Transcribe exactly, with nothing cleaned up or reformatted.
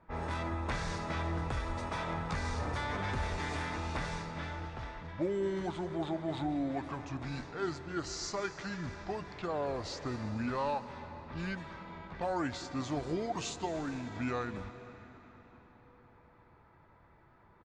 Bonjour, bonjour, bonjour. Welcome to the S B S Cycling Podcast, and we are in Paris. There's a whole story behind